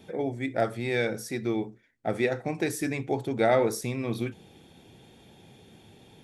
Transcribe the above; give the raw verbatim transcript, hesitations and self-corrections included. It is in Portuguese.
ouvi, havia sido, havia acontecido em Portugal, assim, nos últimos